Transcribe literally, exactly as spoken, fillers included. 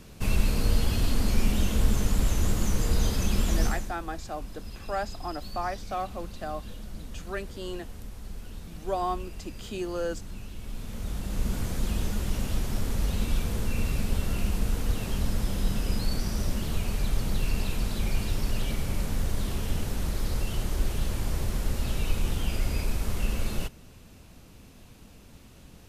And then I found myself depressed on a five-star hotel, drinking rum, tequilas.